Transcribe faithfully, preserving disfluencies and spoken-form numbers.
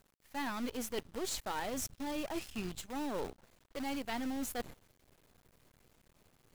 found is that bushfires play a huge role. The native animals that